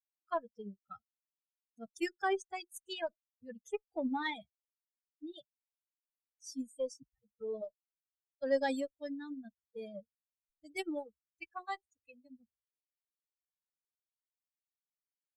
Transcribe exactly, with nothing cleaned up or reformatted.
かるというか、休会したい月より結構前に申請しないと、それが有効にならなくて、で、でも、って考えたときに、でも、